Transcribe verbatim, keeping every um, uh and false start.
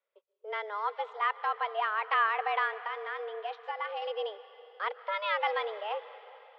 ನನ್ನ office laptop ಅಲ್ಲಿ ಆಟ ಆಡಬೇಡ ಅಂತ ನಾನು ನಿಂಗೆ ಎಷ್ಟು ಸಲ ಹೇಳಿದ್ದೀನಿ, ಅರ್ಥನೇ ಆಗಲ್ವಾ ನಿಂಗೆ?